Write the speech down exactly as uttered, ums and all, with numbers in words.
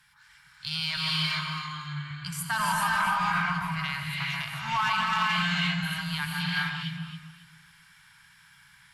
e, e sta roba proprio è una differenza, cioè o hai una